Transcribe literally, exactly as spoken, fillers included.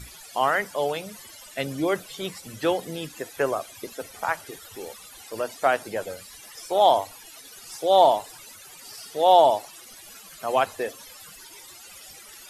aren't Oing, and your cheeks don't need to fill up. It's a practice tool. So let's try it together. Slaw, slaw, slaw. Now watch this.